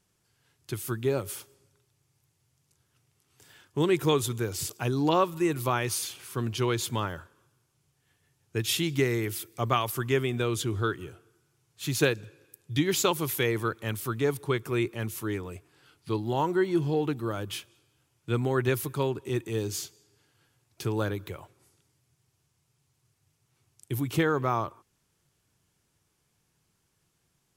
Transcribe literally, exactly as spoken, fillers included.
to forgive. Well, let me close with this. I love the advice from Joyce Meyer that she gave about forgiving those who hurt you. She said, do yourself a favor and forgive quickly and freely. The longer you hold a grudge, the more difficult it is to let it go. If we care about